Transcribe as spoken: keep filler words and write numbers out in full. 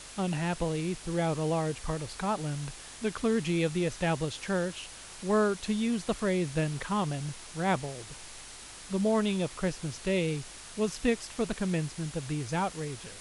Unhappily, throughout a large part of Scotland, the clergy of the established church were, to use the phrase then common, rabbled. The morning of Christmas Day was fixed for the commencement of these outrages.